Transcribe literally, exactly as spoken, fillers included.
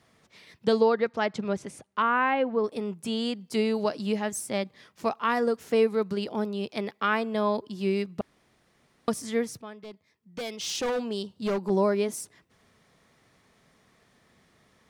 The Lord replied to Moses, I will indeed do what you have said, for I look favorably on you, and I know you. But Moses responded, then show me your glorious